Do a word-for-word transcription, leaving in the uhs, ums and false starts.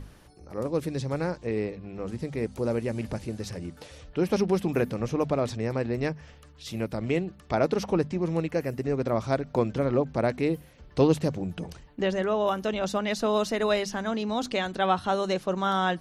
A lo largo del fin de semana eh, nos dicen que puede haber ya mil pacientes allí. Todo esto ha supuesto un reto, no solo para la sanidad madrileña, sino también para otros colectivos, Mónica, que han tenido que trabajar contrarreloj para que todo esté a punto. Desde luego, Antonio, son esos héroes anónimos que han trabajado de forma